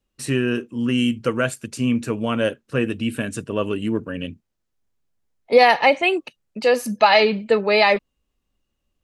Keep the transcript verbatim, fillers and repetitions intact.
to lead the rest of the team to want to play the defense at the level that you were bringing? Yeah, I think just by the way I